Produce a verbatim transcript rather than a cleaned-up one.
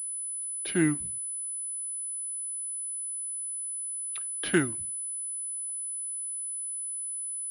two, two.